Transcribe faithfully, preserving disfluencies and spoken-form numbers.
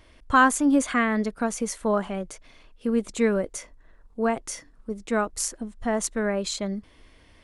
Passing his hand across his forehead, he withdrew it, wet with drops of perspiration.